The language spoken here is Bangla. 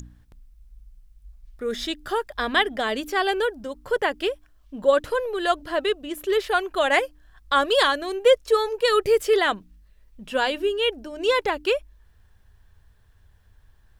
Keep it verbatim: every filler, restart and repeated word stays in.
প্রশিক্ষক আমার গাড়ি চালানোর দক্ষতাকে গঠনমূলকভাবে বিশ্লেষণ করায় আমি আনন্দে চমকে উঠেছিলাম। ড্রাইভিংয়ের দুনিয়াটাকে